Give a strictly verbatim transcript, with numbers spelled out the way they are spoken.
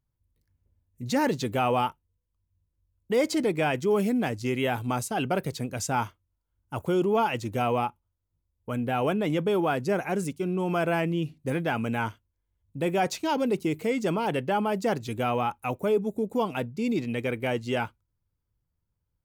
Jihar Jigawa ɗaya ce daga jihohin Najeriya masu albarkacin ƙasa. Akwai ruwa a Jigawa, wanda wannan ya baiwa jihar arzikin noman rani da na damina. Daga cikin abin da ke kai jama'a da dama jihar Jigawa akwai bukukuwan addini da na gargajiya.